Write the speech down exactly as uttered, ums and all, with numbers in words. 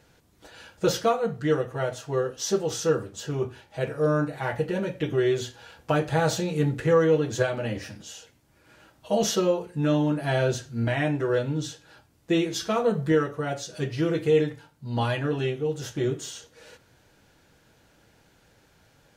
The scholar bureaucrats were civil servants who had earned academic degrees by passing imperial examinations. Also known as mandarins, the scholar bureaucrats adjudicated minor legal disputes,